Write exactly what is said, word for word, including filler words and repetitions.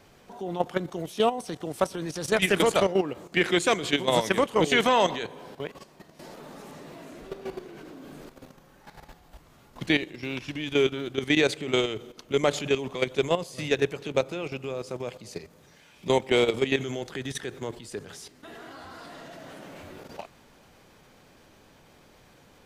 Qu'on en prenne conscience et qu'on fasse le nécessaire, c'est votre ça. rôle. Pire que ça, Monsieur Wang. C'est votre Monsieur rôle. Monsieur Wang. Oui. Écoutez, je suis obligé de, de, de veiller à ce que le, le match se déroule correctement. S'il y a des perturbateurs, je dois savoir qui c'est. Donc, euh, veuillez me montrer discrètement qui c'est. Merci.